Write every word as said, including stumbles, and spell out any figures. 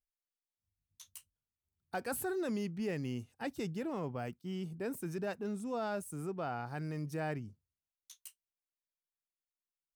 A ƙasar Namibia ne ake girmama baƙi don su ji daɗin zuwa su zuba hannun jari.